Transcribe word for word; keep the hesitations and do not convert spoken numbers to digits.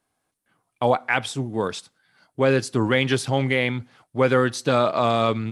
Our absolute worst. Whether it's the Rangers home game, whether it's the um,